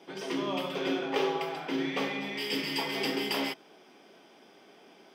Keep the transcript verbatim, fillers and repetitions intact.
بالصلاة